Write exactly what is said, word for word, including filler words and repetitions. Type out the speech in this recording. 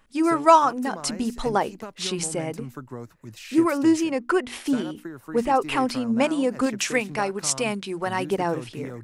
You were wrong not to be polite, she said. You are losing a good fee. Without counting many a good drink I would stand you when I get out of here.